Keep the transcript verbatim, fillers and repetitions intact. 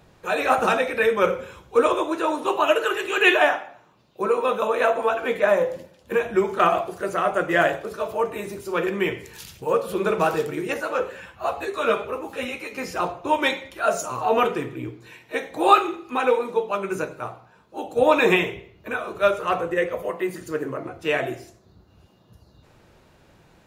खाली हाथ आने के टाइम पर वो लोगों को पूछा उसको पकड़ करके क्यों नहीं लाया? वो लोगों का गवाही आपको मालूम है क्या है? लूका उसका सात अध्याय उसका छियालीस वचन में बहुत सुंदर बात है प्रियो। ये सब आप देखो ना, प्रभु कहिए कि, कि शब्दों में क्या सामर्थ्य है प्रियो। एक कौन मानो उनको पकड़ सकता? वो कौन है? है ना, सात अध्याय का छियालीस वचन पढ़ना, छियालीस।